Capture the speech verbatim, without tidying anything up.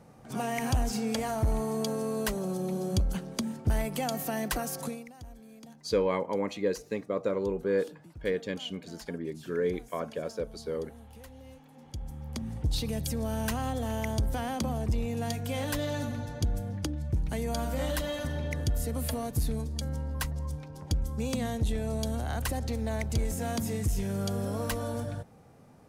My Hajia, my girl fine past queen. So I, I want you guys to think about that a little bit. Pay attention because it's going to be a great podcast episode. She gets you a vibe body like Ellen. Are you available? Say before two. Me and you after dinner, this is you.